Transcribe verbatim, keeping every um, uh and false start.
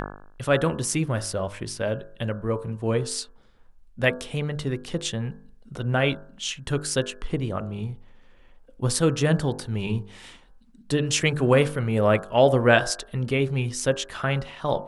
"If I don't deceive myself," she said in a broken voice, "that came into the kitchen the night she took such pity on me, was so gentle to me, didn't shrink away from me like all the rest, and gave me such kind help